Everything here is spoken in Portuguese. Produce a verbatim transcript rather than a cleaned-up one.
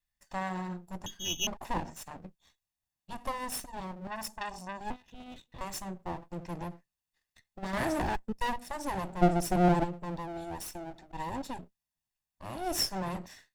tá contribuindo com coisa, sabe? Então, assim, algumas coisas ali que crescem um pouco, entendeu? Mas não tem o que fazer, né? Quando você mora em um condomínio assim muito grande, é isso, né?